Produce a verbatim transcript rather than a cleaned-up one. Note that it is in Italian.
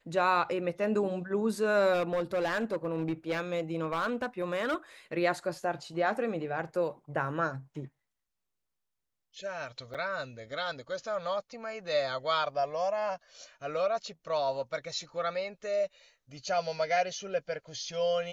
Già, e mettendo un blues eh, molto lento con un B P M di novanta più o meno, riesco a starci dietro e mi diverto da matti. Certo, grande, grande, questa è un'ottima idea. Guarda, allora, allora ci provo perché sicuramente, diciamo, magari sulle percussioni